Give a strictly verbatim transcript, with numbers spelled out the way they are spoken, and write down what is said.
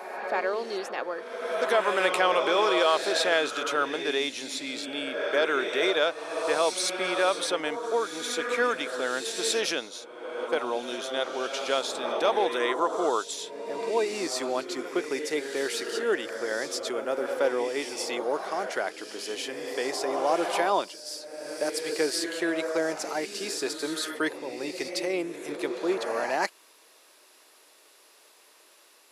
Federal News Network. The Government Accountability Office has determined that agencies need better data to help speed up some important security clearance decisions. Federal News Network's Justin Doubleday reports. Employees who want to quickly take their security clearance to another federal agency or contractor position face a lot of challenges. That's because security clearance I T systems frequently contain incomplete or inaccurate